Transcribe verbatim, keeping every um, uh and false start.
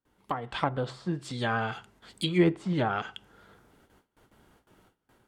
摆摊的市集啊、音乐季啊，